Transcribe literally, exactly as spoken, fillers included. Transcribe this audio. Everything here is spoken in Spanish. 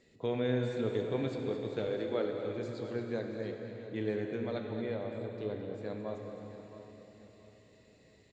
Comes lo que comes, tu cuerpo se va a ver igual. Entonces, si sufres de acné y le metes mala comida, vas a hacer que el acné sea más